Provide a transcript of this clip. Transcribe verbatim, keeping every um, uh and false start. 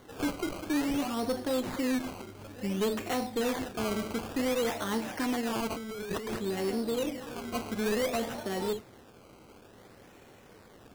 just to see how the patient look at this and to see their eyes coming out and laying there. It's really a study.